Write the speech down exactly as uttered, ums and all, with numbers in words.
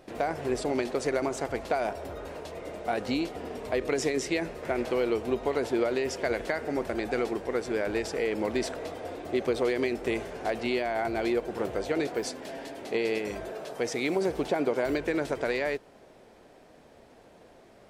En estos momentos es la más afectada. Allí hay presencia tanto de los grupos residuales Calarcá como también de los grupos residuales eh, Mordisco. Y pues obviamente allí han habido confrontaciones, pues, eh, pues seguimos escuchando. Realmente nuestra tarea es